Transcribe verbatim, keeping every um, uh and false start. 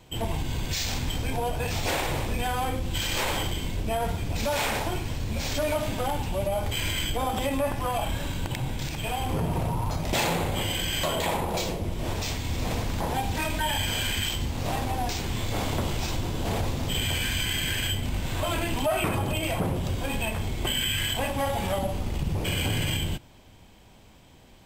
We want this narrow, narrow, not straight up the branch, but uh, going in left right. Get on. Let's come back. Look at this lane over here. Look at this. Let's work them, brother.